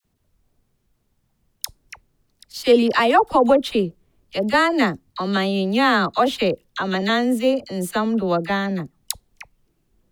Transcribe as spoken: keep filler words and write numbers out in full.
Shirley Ayokor Botchwey, yɛ Ghana ɔmanyɛnyi a ɔhwɛ amananze nsɛm do wɔ Ghana.